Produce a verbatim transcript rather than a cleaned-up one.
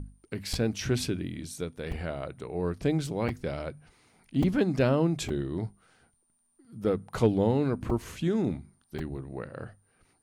eccentricities that they had or things like that, even down to the cologne or perfume they would wear.